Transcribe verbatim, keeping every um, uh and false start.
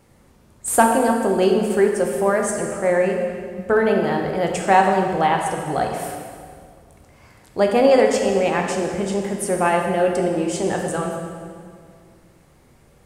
sucking up the laden fruits of forest and prairie, burning them in a traveling blast of life. Like any other chain reaction, the pigeon could survive no diminution of his own